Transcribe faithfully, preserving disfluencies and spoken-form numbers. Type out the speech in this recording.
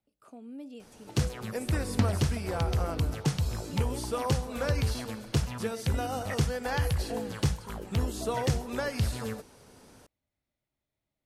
Kommer ge till. And this must be our honor. New Soul Nation. Just love in action. New Soul Nation.